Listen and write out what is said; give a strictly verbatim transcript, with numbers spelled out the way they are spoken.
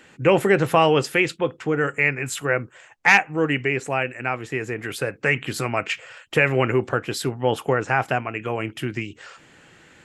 Don't forget to follow us Facebook, Twitter, and Instagram at Rudy Baseline. And obviously, as Andrew said, thank you so much to everyone who purchased Super Bowl squares. Half that money going to the